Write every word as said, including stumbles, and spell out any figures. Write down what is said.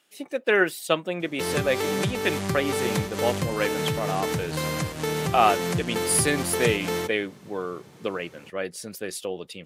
I think that there's something to be said. Like, we've been praising the Baltimore Ravens front office. Uh, I mean, since they they were the Ravens, right? Since they stole the team